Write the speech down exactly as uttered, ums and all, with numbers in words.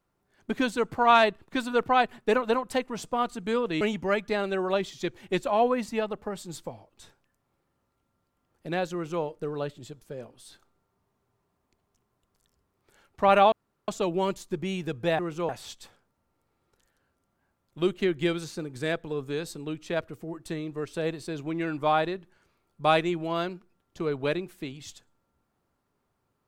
Because their pride, because of their pride, they don't, they don't take responsibility when you break down in their relationship. It's always the other person's fault. And as a result, their relationship fails. Pride also wants to be the best. Luke here gives us an example of this. In Luke chapter fourteen, verse eight, it says, when you're invited by anyone to a wedding feast,